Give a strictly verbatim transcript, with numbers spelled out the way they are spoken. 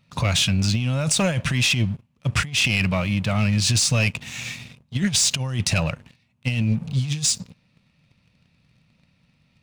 questions. You know, that's what I appreciate appreciate about you, Donnie, is just like, you're a storyteller, and you just,